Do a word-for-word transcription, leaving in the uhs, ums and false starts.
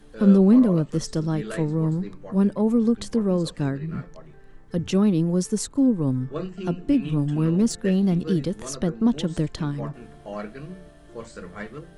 From the window of this delightful room, one overlooked the rose garden. Adjoining was the schoolroom, a big room where Miss Green and Edith spent much of their time.